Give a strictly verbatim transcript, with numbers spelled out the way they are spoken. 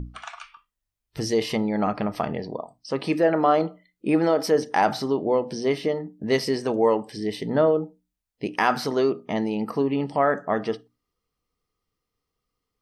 position you're not going to find as well. So keep that in mind. Even though it says absolute world position, this is the world position node. The absolute and the including part are just